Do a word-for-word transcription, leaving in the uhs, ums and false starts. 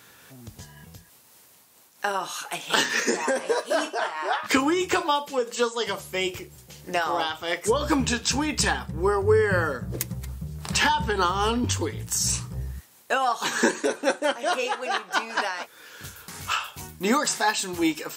Oh, I hate that. I hate that. Can we come up with just like a fake no. graphics? Welcome to Tweet Tap, where we're tapping on tweets. Ugh. I hate when you do that. New York's Fashion Week